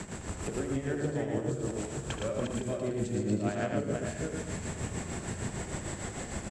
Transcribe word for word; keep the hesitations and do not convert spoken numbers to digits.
Three years old, twelve, fifteen, I have a